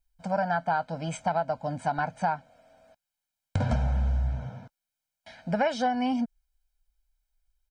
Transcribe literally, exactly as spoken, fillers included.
Otvorená táto výstava do konca marca. Dve ženy